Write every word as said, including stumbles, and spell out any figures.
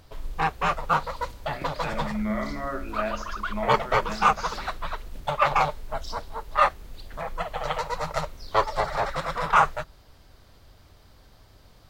And the murmur lasted longer than the sea.